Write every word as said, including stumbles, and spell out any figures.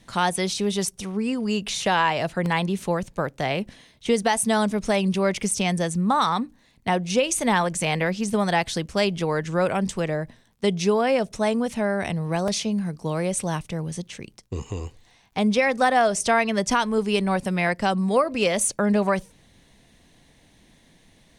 causes. She was just three weeks shy of her ninety-fourth birthday. She was best known for playing George Costanza's mom. Now, Jason Alexander, he's the one that actually played George, wrote on Twitter, "The joy of playing with her and relishing her glorious laughter was a treat." Mm-hmm. And Jared Leto, starring in the top movie in North America, Morbius, earned over